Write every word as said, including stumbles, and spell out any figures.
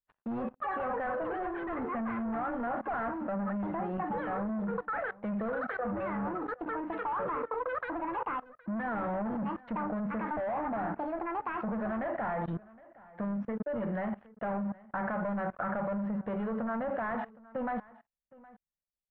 Eu quero sobreviver, não, não é fácil para uma resistência, então tem todos os problemas. Não, tipo, quando você forma, você usa na metade. Não, tipo, quando você forma, você usa na metade. Você usa na metade. Tô no sexto período, né? Então, acabando, acabando o sexto período, eu tô na metade, tem mais